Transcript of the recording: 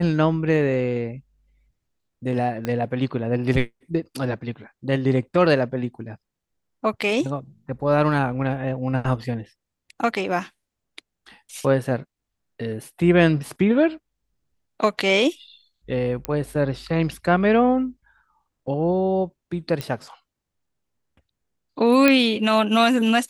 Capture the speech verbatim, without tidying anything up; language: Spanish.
el nombre de, de la, de la película, del direc- de, de la película, del director de la película. Ok, Tengo- te puedo dar una, una- eh, unas opciones. ok, va. Puede ser eh, Steven Spielberg, Ok. eh, puede ser James Cameron o Peter Jackson. Uy, no, no, es- no es